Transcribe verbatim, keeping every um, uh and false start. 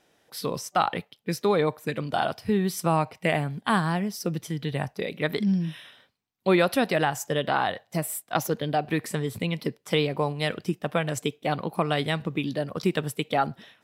så stark. Det står ju också i de där att hur svag det än är så betyder det att du är gravid. Mm. Och jag tror att jag läste det där test, alltså den där bruksanvisningen typ tre gånger och titta på den där stickan och kolla igen på bilden och titta på stickan